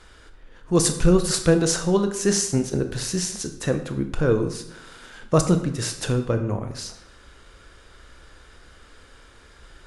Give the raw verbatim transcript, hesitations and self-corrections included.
who was supposed to spend his whole existence in a persistent attempt to repose, must not be disturbed by noise.